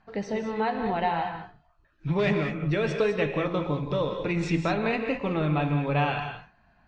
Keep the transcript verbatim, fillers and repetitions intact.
que soy malhumorada. Bueno, yo estoy de acuerdo con todo, principalmente con lo de malhumorada.